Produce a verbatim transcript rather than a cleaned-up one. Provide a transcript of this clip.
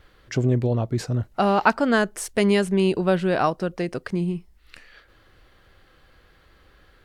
čo v nej bolo napísané. Uh, ako nad peniazmi uvažuje autor tejto knihy?